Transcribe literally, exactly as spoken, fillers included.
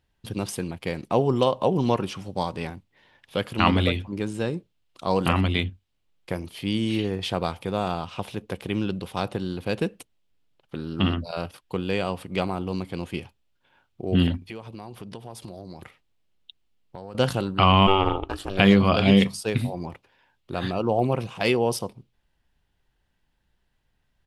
في نفس المكان، اول لا اول مره يشوفوا بعض يعني. فاكر الموضوع عمل ده ايه؟ كان جه ازاي؟ اقول لك. عمل ايه؟ كان في شبه كده حفله تكريم للدفعات اللي فاتت في ال... امم. في الكليه او في الجامعه اللي هم كانوا فيها. وكان امم. في واحد معاهم في الدفعه اسمه عمر. فهو دخل بال... اه. عشان ايوه، يستغل ايوه. شخصيه عمر. لما قالوا عمر الحقيقي وصل،